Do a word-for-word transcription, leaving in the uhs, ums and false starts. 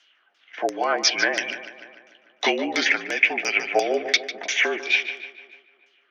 For wise men, gold is the metal that evolved the furthest.